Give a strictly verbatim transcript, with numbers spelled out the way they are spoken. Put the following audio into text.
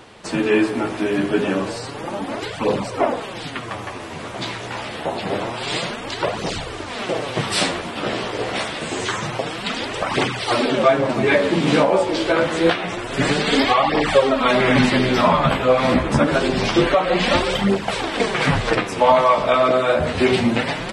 Today's going to do videos from start. Also die beiden Projekte, die hier ausgestellt sind, die sind im Rahmen von einem Seminar an der Kunstakademie Stuttgart entstanden. Und zwar äh, im